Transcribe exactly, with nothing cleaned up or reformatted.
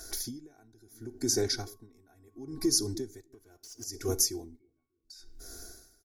viele andere Fluggesellschaften in eine ungesunde Wettbewerbssituation.